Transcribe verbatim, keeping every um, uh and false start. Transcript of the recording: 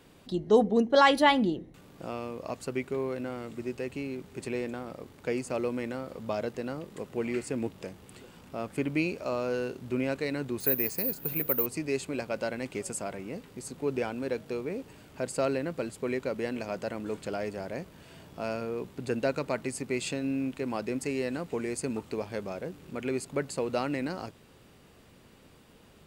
कि दो बूंद पिलाई जाएंगी। आप सभी को है ना विदित है कि पिछले ना कई सालों में ना भारत है ना पोलियो से मुक्त है। फिर भी दुनिया के ना दूसरे देश हैं, स्पेशली पड़ोसी देश में लगातार है ना केसेस आ रही है। इसको ध्यान में रखते हुए हर साल है ना पल्स पोलियो का अभियान लगातार हम लोग चलाए जा रहे हैं। जनता का पार्टिसिपेशन के माध्यम से ये है ना पोलियो से मुक्त हुआ है भारत, मतलब इस बट सावधान है ना